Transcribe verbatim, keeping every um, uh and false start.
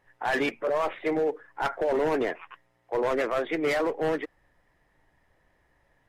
ali próximo à colônia, colônia Vaz de Melo, onde